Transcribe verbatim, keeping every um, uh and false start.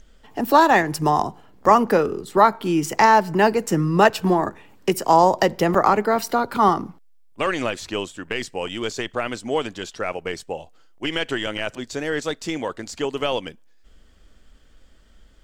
And Flatiron's Mall, Broncos, Rockies, Avs, Nuggets, and much more. It's all at denver autographs dot com. Learning life skills through baseball, U S A Prime is more than just travel baseball. We mentor young athletes in areas like teamwork and skill development.